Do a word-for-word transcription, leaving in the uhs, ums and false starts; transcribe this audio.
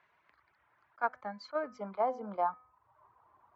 как танцует земля земля